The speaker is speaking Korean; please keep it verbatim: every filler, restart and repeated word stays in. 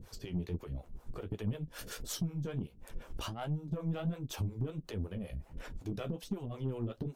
수임이 되고요. 그렇게 되면 순전히 반정이라는 정변 때문에 느닷없이 왕위에 올랐던